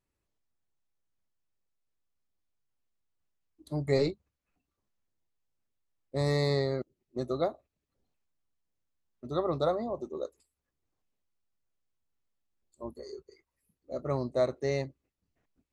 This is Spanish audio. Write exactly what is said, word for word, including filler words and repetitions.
Ok. Eh, ¿me toca? ¿Me toca preguntar a mí o te toca a ti? Ok, ok. Voy a preguntarte.